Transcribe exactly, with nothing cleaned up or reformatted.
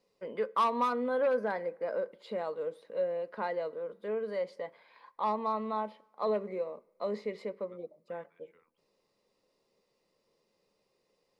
Almanları özellikle şey alıyoruz, e, kale alıyoruz. Diyoruz ya işte Almanlar alabiliyor, alışveriş yapabiliyor.